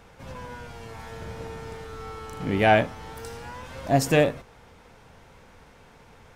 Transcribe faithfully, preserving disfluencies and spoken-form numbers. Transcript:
Here we go. That's it.